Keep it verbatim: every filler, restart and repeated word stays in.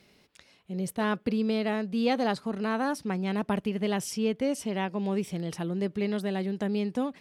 En esta primera día de las jornadas, mañana a partir de las siete, será, como dicen, el Salón de Plenos del Ayuntamiento